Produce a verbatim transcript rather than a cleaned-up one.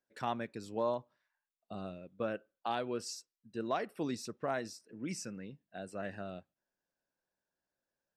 comic as well. Uh, but I was delightfully surprised recently as I uh,